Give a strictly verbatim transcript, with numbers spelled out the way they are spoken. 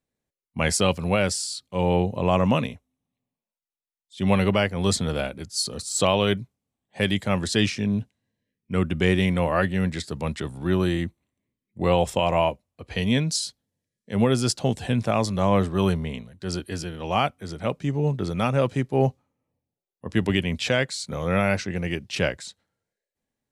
myself and Wes owe a lot of money. So you want to go back and listen to that. It's a solid, heady conversation, no debating, no arguing, just a bunch of really well thought out opinions. And what does this whole ten thousand dollars really mean? Like, does it, is it a lot? Does it help people? Does it not help people? Are people getting checks? No, they're not actually going to get checks.